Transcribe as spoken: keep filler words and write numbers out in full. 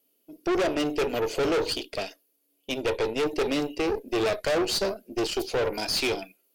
puramente morfológica, independientemente de la causa de su formación.